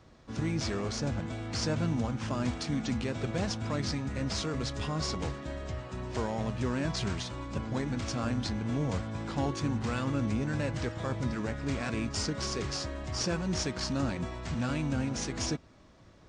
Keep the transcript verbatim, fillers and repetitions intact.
three zero seven, seven one five two to get the best pricing and service possible. For all of your answers, appointment times and more, call Tim Brown on the Internet Department directly at eight six six, seven six nine, nine nine six six.